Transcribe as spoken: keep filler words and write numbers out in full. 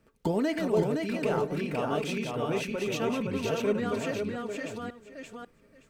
કોને ખબર હતી કે આપણી કામાક્ષી પ્રવેશ પરીક્ષામાં બીજા ક્રમે આવશે?